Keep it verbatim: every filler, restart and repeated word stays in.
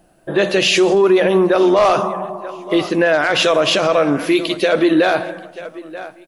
عدة الشهور عند الله اثنا عشر شهرا في كتاب الله